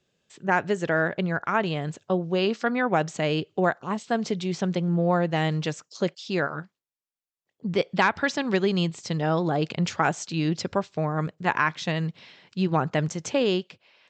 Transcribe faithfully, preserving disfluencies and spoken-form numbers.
that visitor and your audience away from your website or ask them to do something more than just click here, th- that person really needs to know, like, and trust you to perform the action you want them to take